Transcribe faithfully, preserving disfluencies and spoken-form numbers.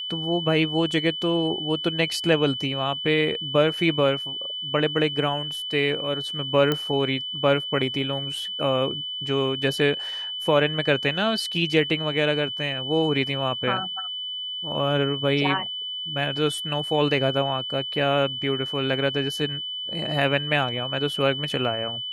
तो वो भाई वो जगह तो, वो तो नेक्स्ट लेवल थी वहां पे। बर्फ ही बर्फ, बड़े बड़े ग्राउंड्स थे और उसमें बर्फ हो रही, बर्फ पड़ी थी। लोग अ, जो जैसे फॉरेन में करते हैं ना, स्की जेटिंग वगैरह करते हैं, वो हो रही थी वहां पे। हाँ हाँ। और भाई क्या। मैंने तो स्नोफॉल देखा था वहां का, क्या ब्यूटीफुल लग रहा था, जैसे हेवन में आ गया हूँ मैं, तो स्वर्ग में चला आया हूँ।